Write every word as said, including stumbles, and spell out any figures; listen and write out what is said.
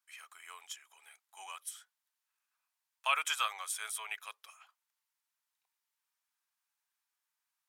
ひゃくよんじゅうごねんごがつ、パルチザンが戦争に勝った。